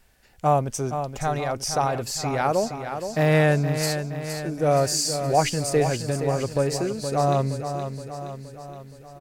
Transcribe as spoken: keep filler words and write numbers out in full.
Um, it's a um, it's county a, outside county of Seattle, Seattle. And, and, and uh, Washington State has been one of the places. Um, um, um,